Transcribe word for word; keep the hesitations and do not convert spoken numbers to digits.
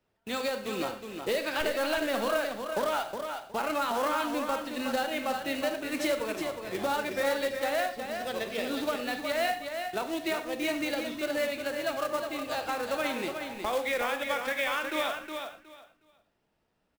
නියෝගයක් දුන්නා. ඒක කඩ කරලා මේ හොර හොර පරම හොරාන්මින් පත් නිලධාරී පත් වෙන ප්‍රතික්ෂේප කරනවා. විභාගේ ෆේල් වෙච්ච අය සුදුසුකම් නැති අය ලකුණු තියක් වැඩියෙන් දීලා දුෂ්කර සේවය කියලා දීලා හොරපත් කාර්ය තමයි ඉන්නේ. පෞගේ රාජපක්ෂගේ ආණ්ඩුව